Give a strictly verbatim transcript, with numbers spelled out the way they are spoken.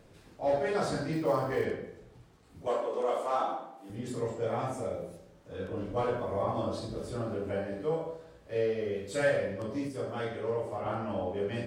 Ho appena sentito anche un quarto d'ora fa il ministro Speranza, eh, con il quale parlavamo della situazione del Veneto, e c'è notizia ormai che loro faranno ovviamente